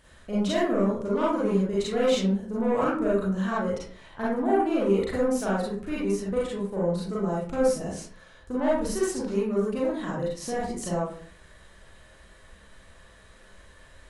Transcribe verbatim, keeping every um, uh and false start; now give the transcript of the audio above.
In general, the longer the habituation, the more unbroken the habit, and the more nearly it coincides with previous habitual forms of the life process, the more persistently will the given habit assert itself.